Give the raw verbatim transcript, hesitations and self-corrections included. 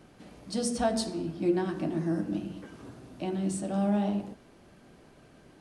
Just touch me, you're not gonna hurt me. And I said, all right.